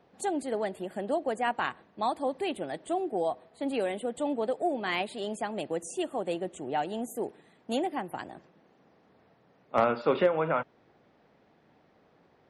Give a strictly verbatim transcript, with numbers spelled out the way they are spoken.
政治的问题，很多国家把矛头对准了中国，甚至有人说中国的雾霾是影响美国气候的一个主要因素。您的看法呢？呃，首先我想，